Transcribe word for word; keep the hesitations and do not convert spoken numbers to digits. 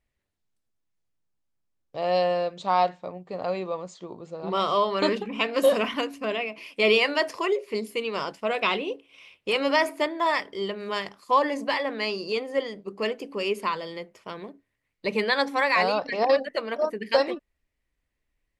أه مش عارفة، ممكن قوي يبقى مسروق ما بصراحة. اه ما انا مش بحب الصراحه اتفرج، يعني يا اما ادخل في السينما اتفرج عليه، يا اما بقى استنى لما خالص بقى لما ينزل بكواليتي كويسه على النت، فاهمه؟ لكن ان انا اتفرج عليه اه بعد يعني كده، طب ما انا كنت دخلت. التاني